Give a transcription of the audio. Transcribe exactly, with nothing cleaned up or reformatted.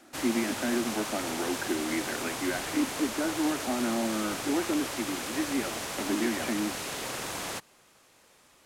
T V inside doesn't work on Roku either. Like you actually, it, it does work on our. It works on this T V, Vizio. Oh, Vizio.